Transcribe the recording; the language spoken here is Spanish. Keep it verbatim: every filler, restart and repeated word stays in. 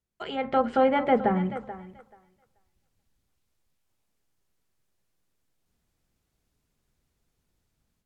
y el toxoide tetánico.